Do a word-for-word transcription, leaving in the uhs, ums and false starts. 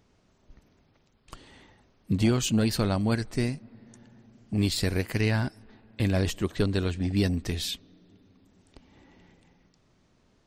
Dios no hizo la muerte ni se recrea en la destrucción de los vivientes.